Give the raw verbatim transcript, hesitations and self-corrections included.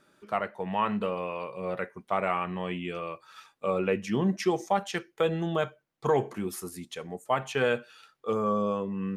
care comandă recrutarea noi legiuni, ci o face pe nume propriu, să zicem. O face